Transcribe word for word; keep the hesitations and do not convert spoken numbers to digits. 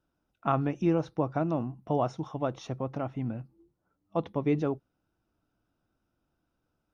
A my i rozpłakaną połasuchować się potrafimy — odpowiedział